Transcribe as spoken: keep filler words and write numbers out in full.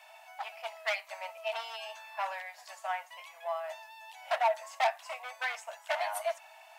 You can create them in any colors, designs that you want. And I just have two new bracelets. And it's, it's